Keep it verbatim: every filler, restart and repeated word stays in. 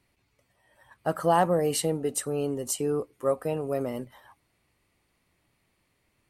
A collaboration between the two Broken Women